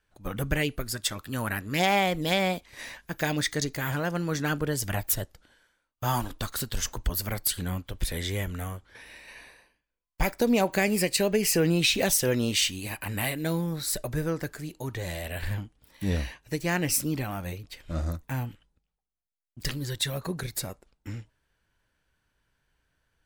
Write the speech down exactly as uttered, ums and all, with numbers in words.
Byl dobrý, pak začal kňourat, mé, mé, a kámoška říká, hele, on možná bude zvracet. A no tak se trošku pozvrací, no, to přežijem, no. Pak to mňaukání začalo být silnější a silnější a najednou se objevil takový odér. Yeah. A teď já nesnídala, viď. Aha. A tak mi začalo jako grcat.